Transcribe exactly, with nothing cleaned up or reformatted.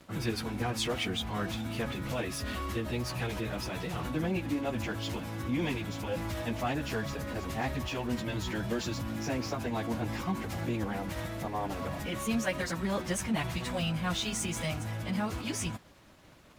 Is when God's structures aren't kept in place, then things kind of get upside down. There may need to be another church split. You may need to split and find a church that has an active children's minister versus saying something like we're uncomfortable being around a mom and a dog. It seems like there's a real disconnect between how she sees things and how you see